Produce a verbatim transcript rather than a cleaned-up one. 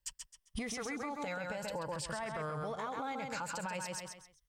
Your cerebral therapist or prescriber will outline a customized